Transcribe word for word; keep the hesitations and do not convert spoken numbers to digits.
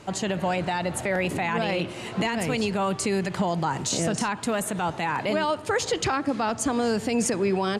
should avoid that. It's very fatty. Right, That's right. when you go to the cold lunch. Yes. So talk to us about that. And well, first to talk about some of the things that we want